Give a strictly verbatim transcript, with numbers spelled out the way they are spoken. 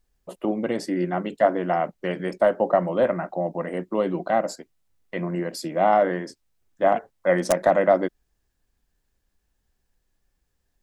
costumbres y dinámicas de, la, de, de esta época moderna, como por ejemplo educarse en universidades, ya realizar carreras de